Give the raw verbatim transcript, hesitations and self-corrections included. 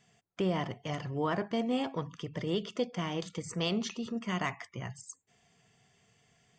Der erworbene und geprägte Teil des menschlichen Charakters.